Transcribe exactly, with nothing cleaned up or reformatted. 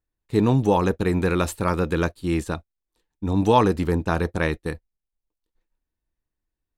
che non vuole prendere la strada della Chiesa, non vuole diventare prete.